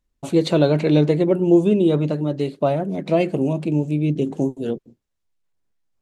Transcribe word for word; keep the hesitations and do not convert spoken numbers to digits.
काफी अच्छा लगा ट्रेलर देखे, बट मूवी नहीं अभी तक मैं देख पाया। मैं ट्राई करूंगा कि मूवी भी देखूं फिर।